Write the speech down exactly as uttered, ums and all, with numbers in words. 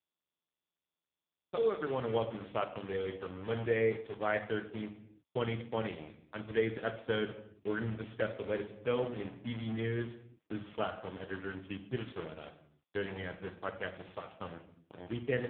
Hello everyone and welcome to Platform Daily for Monday, July thirteenth, twenty twenty. On today's episode, we're going to discuss the latest film and T V news. This is Platform Editor-in-Chief Peter Soretta. Joining me on this podcast is Slash Summer on the weekend